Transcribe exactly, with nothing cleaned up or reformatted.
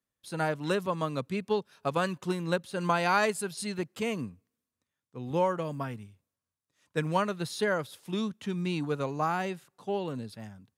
and I have lived among a people of unclean lips, and my eyes have seen the King, the Lord Almighty. Then one of the seraphs flew to me with a live coal in his hand,